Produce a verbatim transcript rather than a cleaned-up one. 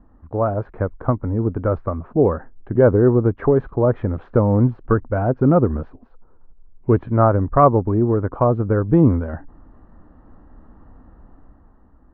Glass kept company with the dust on the floor, together with a choice collection of stones, brickbats, and other missiles, which not improbably were the cause of their being there.